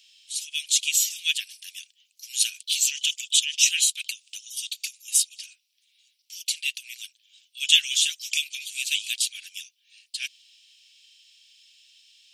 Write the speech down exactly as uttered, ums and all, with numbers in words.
서방측이 수용하지 않는다면 군사, 기술적 조치를 취할 수밖에 없다고 거듭 경고했습니다. 푸틴 대통령은 어제 러시아 국영방송에서 이같이 말하며 자